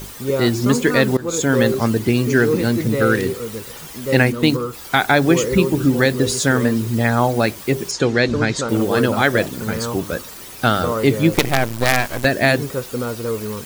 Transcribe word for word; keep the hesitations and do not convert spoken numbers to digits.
yeah, is Mister Edwards' sermon on the danger of the unconverted. The, and I think, I, I wish people who read this sermon now, like, if it's still read in high school, I know I read it in high school, but uh, if you could have that, that adds... You can customize it however you want.